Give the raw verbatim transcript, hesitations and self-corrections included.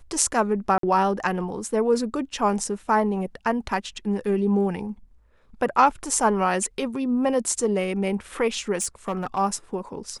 discovered by wild animals, there was a good chance of finding it untouched in the early morning. But after sunrise, every minute's delay meant fresh risk from the aasvogels.